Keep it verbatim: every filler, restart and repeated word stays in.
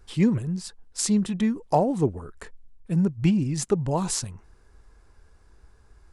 Humans seem to do all the work, and the bees the bossing.